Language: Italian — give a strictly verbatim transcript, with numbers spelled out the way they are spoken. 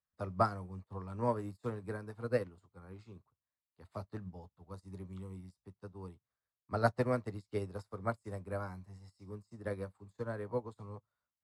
Talbano contro la nuova edizione del Grande Fratello su Canale cinque, che ha fatto il botto, quasi tre milioni di spettatori, ma l'attenuante rischia di trasformarsi in aggravante se si considera che a funzionare poco sono